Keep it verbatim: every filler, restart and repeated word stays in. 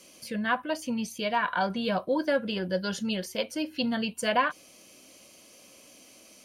S'iniciarà el dia u d'abril de dos mil setze i finalitzarà